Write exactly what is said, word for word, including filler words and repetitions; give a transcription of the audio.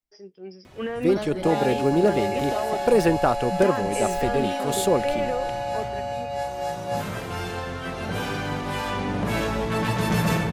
Entonces, una vez venti más ottobre de duemilaventi, presentato per voi da Federico Solchi.